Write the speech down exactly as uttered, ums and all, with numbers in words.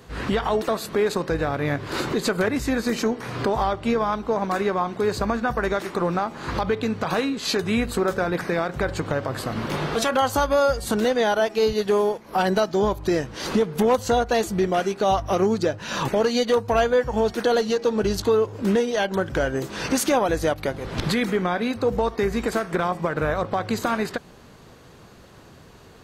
या out of space होते जा रहे हैं। It's a very serious issue. तो आपकी आवाम को, हमारी आवाम को ये समझना पड़ेगा कि कोरोना अब एक इंतहाई शदीद सूरत हाल इख्तियार कर चुका है पाकिस्तान में। अच्छा डॉक्टर साहब, सुनने में आ रहा है कि ये जो आइंदा दो हफ्ते हैं ये बहुत सख्त है, इस बीमारी का अरूज है, और ये जो प्राइवेट हॉस्पिटल है ये तो मरीज को नहीं एडमिट कर रहे, इसके हवाले से आप क्या कहते हैं? जी, बीमारी तो बहुत तेजी के साथ ग्राफ बढ़ रहा है और पाकिस्तान इस